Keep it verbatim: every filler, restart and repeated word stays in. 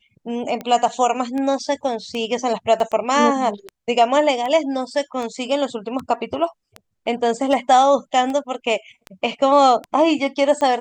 mm, en plataformas no se consigue, o sea, en las No, plataformas, digamos, legales no se consiguen los últimos capítulos. Entonces la estaba buscando porque es como, ay, yo quiero saber